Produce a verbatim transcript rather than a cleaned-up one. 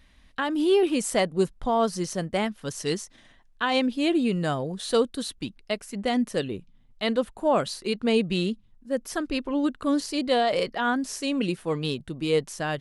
I'm here, he said with pauses and emphasis. I am here, you know, so to speak, accidentally. And of course, it may be that some people would consider it unseemly for me to be at such